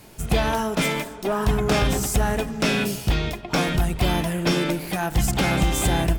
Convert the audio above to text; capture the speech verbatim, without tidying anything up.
Doubts running around inside of me. Oh my god, I really have the scars inside of